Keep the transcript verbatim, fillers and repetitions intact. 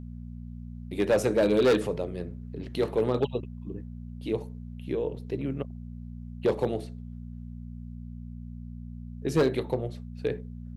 Y que está cerca de lo del elfo también. El kiosco, no me acuerdo el nombre. Kios, kios, tenía un nombre. Kioscomus. Ese es el Kioscomus, sí.